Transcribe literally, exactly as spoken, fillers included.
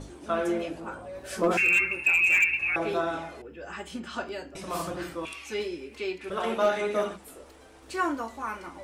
他今年款，说是不是会涨价？这一点我觉得还挺讨厌的。所以这一支这样的话呢，